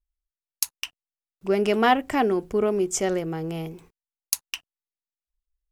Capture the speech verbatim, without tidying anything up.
Gwenge mar Kano puro michele mang'eny